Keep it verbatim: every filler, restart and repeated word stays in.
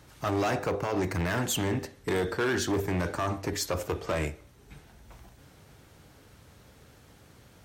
Unlike a public announcement, it occurs within the context of the play.